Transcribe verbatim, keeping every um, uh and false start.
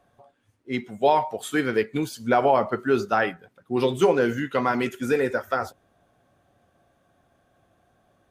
et pouvoir poursuivre avec nous si vous voulez avoir un peu plus d'aide. Aujourd'hui, on a vu comment maîtriser l'interface.